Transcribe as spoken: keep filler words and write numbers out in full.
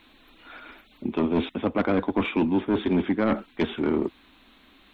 Entonces, esa placa de cocos subduce significa que se,